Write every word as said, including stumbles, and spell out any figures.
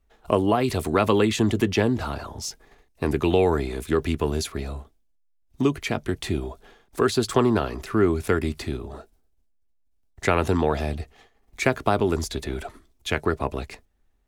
a light of revelation to the Gentiles, and the glory of your people Israel. Luke chapter two, verses twenty-nine through thirty-two. Jonathan Moorhead, Czech Bible Institute, Czech Republic.